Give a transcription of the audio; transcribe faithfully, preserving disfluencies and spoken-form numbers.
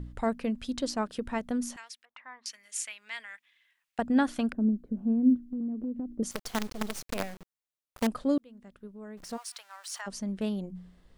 Parker and Peters occupied themselves by turns in the same manner, but nothing coming to hand, we now gave up this attempt in despair, concluding that we were exhausting ourselves in vain.